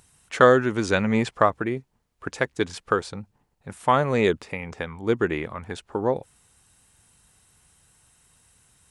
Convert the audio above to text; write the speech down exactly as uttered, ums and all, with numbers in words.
charge of his enemy's property, protected his person, and finally obtained him liberty on his parole.